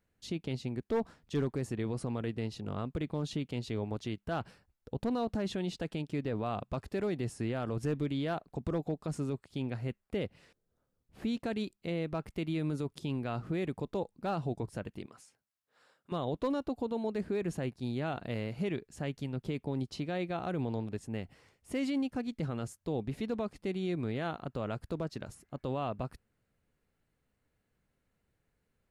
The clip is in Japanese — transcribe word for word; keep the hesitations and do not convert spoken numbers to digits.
シーケンシングと じゅうろくエス リボソーマル遺伝子のアンプリコンシーケンシングを用いた大人を対象にした研究では、バクテロイデスやロゼブリやコプロコッカス属菌が減って、フィーカリ、えー、バクテリウム属菌が増えることが報告されています。まあ、大人と子供で増える細菌や、えー、減る細菌の傾向に違いがあるもののですね、成人に限って話すと、ビフィドバクテリウムや、あとはラクトバチラス、あとはバク